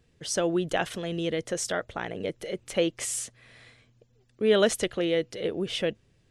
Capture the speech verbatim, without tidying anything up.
So we definitely needed to start planning. It it takes, realistically, it, it we should